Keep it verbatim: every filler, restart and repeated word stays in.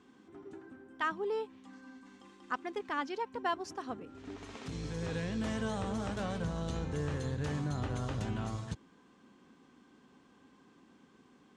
তাহলে আপনাদের কাজের একটা ব্যবস্থা হবে।